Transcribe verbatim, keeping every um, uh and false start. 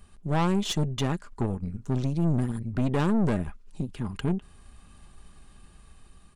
"Why should Jack Gordon, the leading man, be down there?" he countered.